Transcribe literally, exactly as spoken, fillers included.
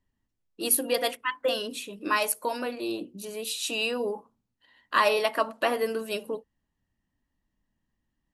e subir até de patente, mas como ele desistiu, aí ele acabou perdendo o vínculo.